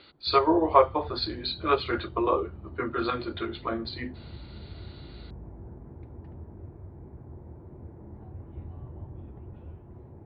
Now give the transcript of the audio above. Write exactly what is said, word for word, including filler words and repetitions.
Several hypotheses, illustrated below, have been presented to explain seed.